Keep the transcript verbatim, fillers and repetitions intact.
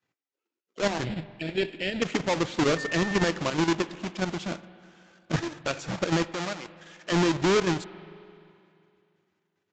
Sorry. And if, and if you publish through us and you make money, we get to keep ten percent. That's how they make their money. And they do it in